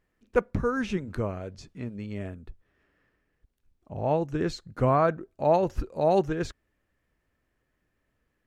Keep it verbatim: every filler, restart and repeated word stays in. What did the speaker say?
the Persian gods in the end. All this God, all, all this